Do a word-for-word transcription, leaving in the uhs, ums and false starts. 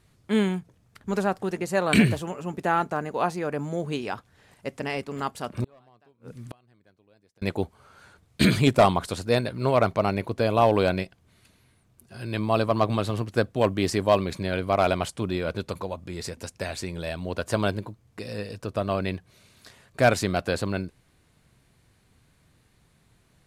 Mm. Mutta sä oot kuitenkin sellainen, että sun, sun pitää antaa niinku asioiden muhia, että ne ei tule napsautua. Joo, mä oon vanhemmiten tullut entistä niinku hitaammaksi tuossa. Nuorempana niin kun tein lauluja, niin, niin mä olin varmaan, kun mä olin sanonut, että puoli biisiä valmiiksi, niin olin varailemassa studioon, että nyt on kova biisi, että tästä tehdään singlejä ja muuta. Että semmoinen niin e, tota noin, niin kärsimätön ja semmoinen